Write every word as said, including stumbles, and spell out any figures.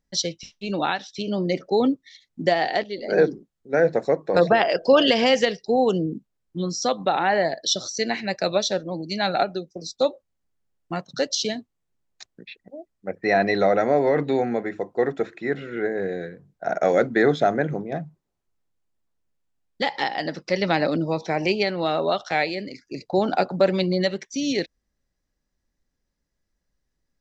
شايفينه وعارفينه من الكون ده أقل القليل. لا يتخطى أصلا. فبقى كل هذا الكون منصب على شخصنا احنا كبشر موجودين على الأرض وفول ستوب؟ ما أعتقدش يعني. مش عارف. بس يعني العلماء برضو هم بيفكروا تفكير آه، أوقات بيوسع منهم يعني. لا أنا بتكلم على أنه هو فعليا وواقعيا الكون أكبر مننا بكتير.